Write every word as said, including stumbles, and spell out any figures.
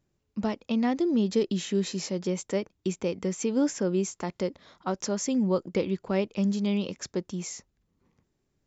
but another major issue she suggested is that the civil service started outsourcing work that required engineering expertise